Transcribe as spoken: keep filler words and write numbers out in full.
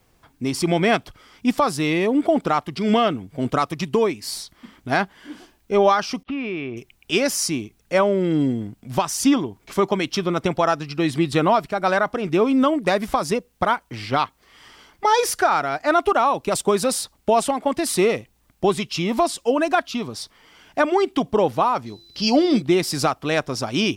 nesse momento e fazer um contrato de um ano, um contrato de dois, né? Eu acho que esse é um vacilo que foi cometido na temporada de dois mil e dezenove que a galera aprendeu e não deve fazer pra já. Mas, cara, é natural que as coisas possam acontecer, positivas ou negativas. É muito provável que um desses atletas aí